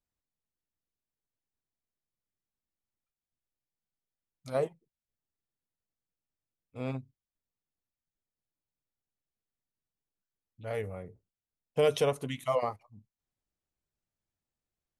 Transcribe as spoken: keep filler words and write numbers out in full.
ايوه. امم. ايوه ايوه. انا اتشرفت بيك قوي.